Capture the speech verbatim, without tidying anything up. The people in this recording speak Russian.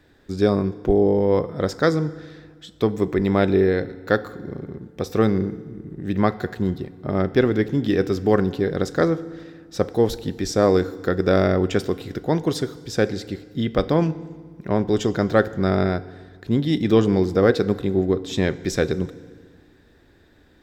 Сделан по рассказам, чтобы вы понимали, как построен «Ведьмак» как книги. Первые две книги — это сборники рассказов. Сапковский писал их, когда участвовал в каких-то конкурсах писательских, и потом он получил контракт на книги и должен был издавать одну книгу в год, точнее, писать одну книгу.